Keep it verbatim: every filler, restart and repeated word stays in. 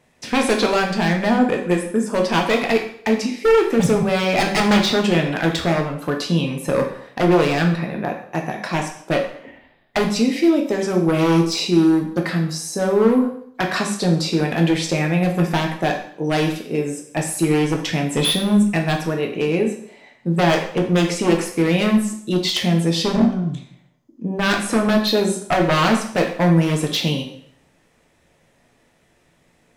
for such a long time now, this this whole topic. I, I do feel like there's a way, and, and my children are twelve and fourteen, so I really am kind of at, at that cusp, but I do feel like there's a way to become so accustomed to an understanding of the fact that life is a series of transitions, and that's what it is, that it makes you experience each transition mm. not so much as a loss, but only as a change.